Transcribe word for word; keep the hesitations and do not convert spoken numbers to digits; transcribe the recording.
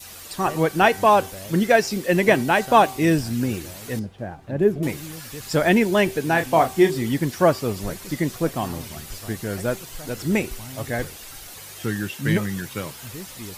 time. What Nightbot, when you guys see, and again, Nightbot is me in the chat. That is me. So any link that Nightbot gives you, you can trust those links. You can click on those links because that's that's me. Okay. So you're spamming no. yourself.